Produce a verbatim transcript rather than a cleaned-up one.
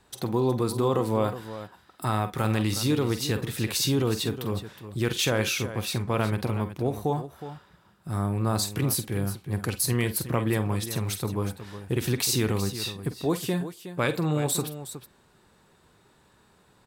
что было бы здорово а, проанализировать и отрефлексировать эту ярчайшую по всем параметрам эпоху. А, у нас, в принципе, мне кажется, имеются проблемы с тем, чтобы рефлексировать эпохи, поэтому, собственно,